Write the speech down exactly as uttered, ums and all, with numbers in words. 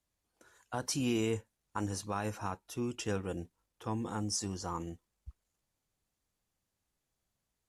Attier and his wife had two children, Tom and Suzanne.